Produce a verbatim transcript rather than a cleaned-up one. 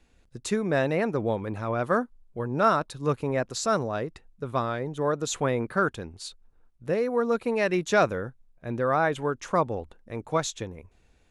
The two men and the woman, however, were not looking at the sunlight, the vines, or the swaying curtains. They were looking at each other, and their eyes were troubled and questioning.